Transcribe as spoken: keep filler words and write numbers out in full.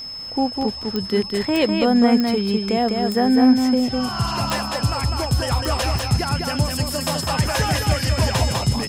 Coucou de très bonne actualité à vous annoncer.